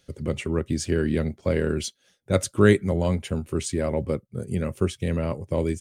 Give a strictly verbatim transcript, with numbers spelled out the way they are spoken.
with a bunch of rookies here, young players. That's great in the long term for Seattle, but you know, first game out with all these